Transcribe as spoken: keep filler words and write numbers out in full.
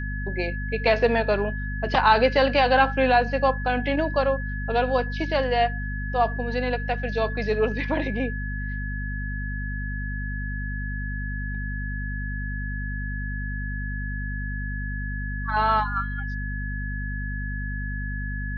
कि कैसे मैं करूं। अच्छा, आगे चल के अगर आप फ्रीलांसिंग को आप कंटिन्यू करो, अगर वो अच्छी चल जाए तो आपको मुझे नहीं लगता फिर जॉब की जरूरत भी पड़ेगी। हाँ हाँ